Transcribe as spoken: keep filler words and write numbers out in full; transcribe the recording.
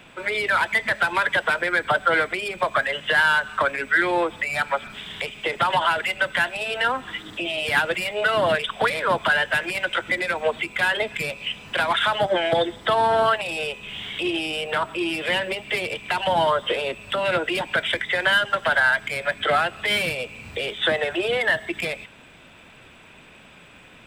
Mira, acá en Catamarca también me pasó lo mismo con el jazz, con el blues, digamos, este, vamos abriendo camino y abriendo el juego para también otros géneros musicales que trabajamos un montón y, y, no, y realmente estamos eh, todos los días perfeccionando para que nuestro arte eh, suene bien, así que